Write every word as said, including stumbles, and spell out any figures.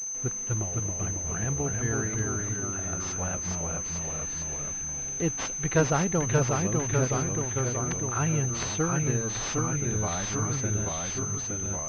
with the mold by Brambleberry uh, slab slab slab slab. It's because I don't because I don't because I don't because I don't I inserted some divisors and